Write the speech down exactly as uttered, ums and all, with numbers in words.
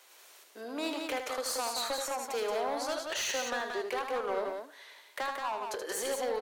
mille quatre cent soixante et onze chemin de Garolon, quarante zéro